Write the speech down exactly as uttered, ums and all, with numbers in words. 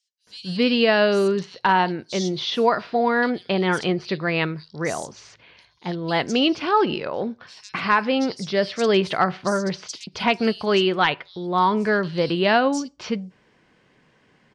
videos um, in short form and on Instagram Reels. And let me tell you, having just released our first technically like longer video today,